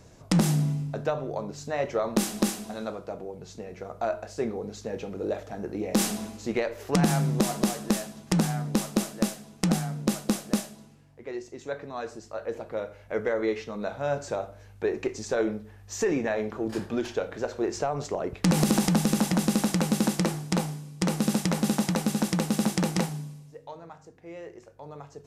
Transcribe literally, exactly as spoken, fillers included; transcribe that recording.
a double on the snare drum, and another double on the snare drum, uh, a single on the snare drum with the left hand at the end. So you get flam, right, right, left, flam, right, right, left, flam, right, right, left. Again, it's, it's recognised as, as like a, a variation on the Herta, but it gets its own silly name called the Bluster, because that's what it sounds like. Is it onomatopoeia? Is it onomatopoeia?